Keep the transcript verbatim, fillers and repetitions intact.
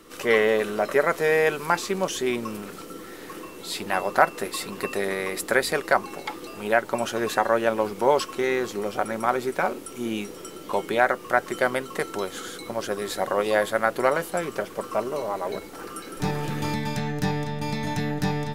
Que la tierra te dé el máximo sin, sin agotarte, sin que te estrese el campo. Mirar cómo se desarrollan los bosques, los animales y tal, y copiar prácticamente pues cómo se desarrolla esa naturaleza y transportarlo a la huerta.